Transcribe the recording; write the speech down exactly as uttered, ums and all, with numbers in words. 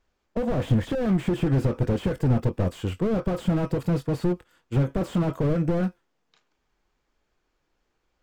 No właśnie, chciałem się ciebie zapytać, jak ty na to patrzysz, bo ja patrzę na to w ten sposób, że jak patrzę na kolędę,